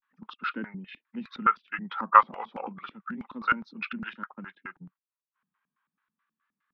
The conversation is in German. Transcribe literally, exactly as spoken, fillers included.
Lux beständig, nicht zuletzt wegen Tagas außerordentlicher Bühnenpräsenz und stimmlicher Qualitäten.